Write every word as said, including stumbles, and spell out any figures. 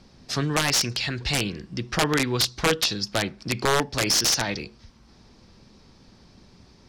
fundraising campaign, the property was purchased by the Gore Place Society.